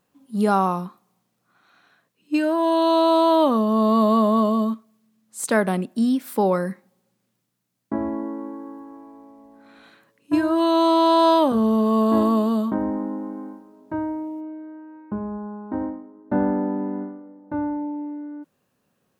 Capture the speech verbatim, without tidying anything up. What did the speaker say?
yaw, yaw. Start on E four. Yaw.